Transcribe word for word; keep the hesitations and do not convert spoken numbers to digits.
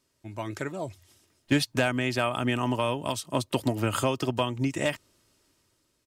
Een banker wel. Dus daarmee zou A B N AMRO als, als toch nog weer een grotere bank niet echt